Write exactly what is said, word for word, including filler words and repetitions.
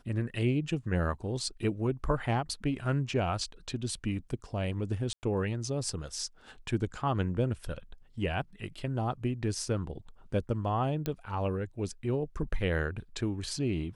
In an age of miracles, it would perhaps be unjust to dispute the claim of the historian Zosimus to the common benefit. Yet it cannot be dissembled that the mind of Alaric was ill prepared to receive